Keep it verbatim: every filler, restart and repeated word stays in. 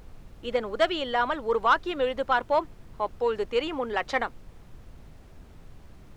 இதன் உதவி இல்லாமல் ஒரு வாக்கியம் எழுது பார்ப்போம். அப்பொழுது தெரியும் உன் லட்சணம்.